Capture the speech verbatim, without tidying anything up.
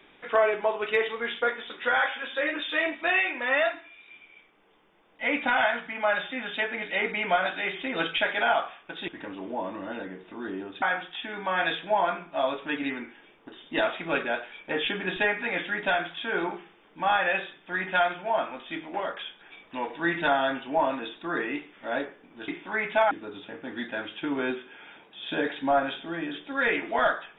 Product multiplication with respect to subtraction is saying the same thing, man. A times B minus C is the same thing as A B minus A C. Let's check it out. Let's see. It becomes a one, right? I get three. Let's times two minus one. Oh, let's make it even. Let's, yeah, let's keep it like that. It should be the same thing as three times two minus three times one. Let's see if it works. No, three times one is three, right? There's three times. That's the same thing. three times two is six minus three is three. It worked.